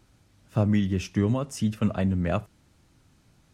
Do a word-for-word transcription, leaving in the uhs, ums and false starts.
Familie Stürmer zieht von einem Meer